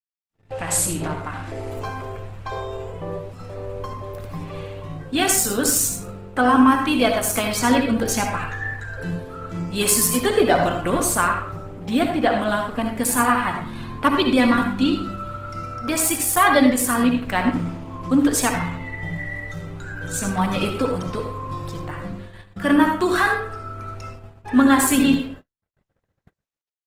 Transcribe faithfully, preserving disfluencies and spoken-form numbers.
kasih Bapa. Yesus telah mati di atas kayu salib untuk siapa? Yesus itu tidak berdosa, dia tidak melakukan kesalahan, tapi dia mati, dia siksa dan disalibkan untuk siapa? Semuanya itu untuk kita. Karena Tuhan mengasihi